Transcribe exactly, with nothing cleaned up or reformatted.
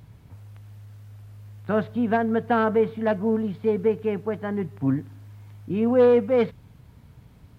Tos qui va me tomber sur la goule, il s'est béqué pour être un nœud de poule. Il ouais,